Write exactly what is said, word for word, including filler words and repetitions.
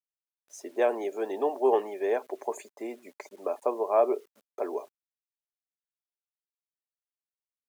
Ces derniers venaient nombreux en hiver pour profiter du climat favorable palois.